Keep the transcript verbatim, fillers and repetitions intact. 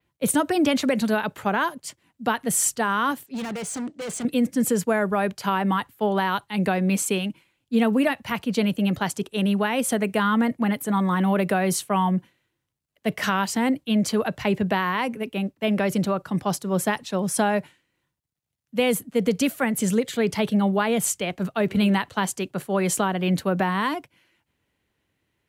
it's not been detrimental to a product, but the staff, you know, there's some there's some instances where a robe tie might fall out and go missing. You know, we don't package anything in plastic anyway, so the garment, when it's an online order, goes from the carton into a paper bag that then goes into a compostable satchel. So there's the, the difference is literally taking away a step of opening that plastic before you slide it into a bag.